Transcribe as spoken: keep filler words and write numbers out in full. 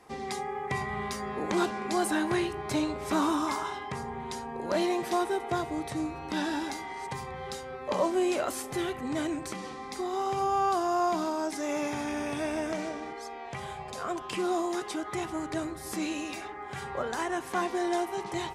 What was I waiting for? Waiting for the bubble to burst over your stagnant pauses. Can't cure what your devil don't see, or light a fire below the death